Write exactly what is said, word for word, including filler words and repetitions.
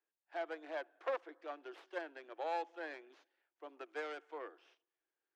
having had perfect understanding of all things from the very first.